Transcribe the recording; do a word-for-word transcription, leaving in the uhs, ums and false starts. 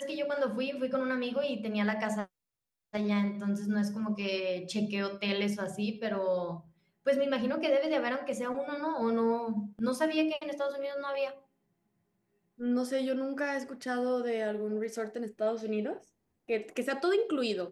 que yo cuando fui, fui con un amigo y tenía la casa allá, entonces no es como que chequeé hoteles o así, pero pues me imagino que debe de haber aunque sea uno, ¿no? O no, no sabía que en Estados Unidos no había. No sé, yo nunca he escuchado de algún resort en Estados Unidos que, que sea todo incluido.